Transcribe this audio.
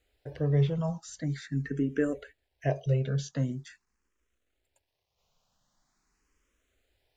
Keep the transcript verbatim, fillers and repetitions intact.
a provisional station to be built at later stage.